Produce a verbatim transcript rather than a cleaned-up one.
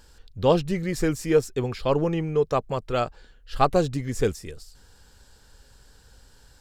দশ degree Celsius এবং সর্বনিম্ন তাপমাত্রা সাতাশ ডিগ্রি সেলসিয়াস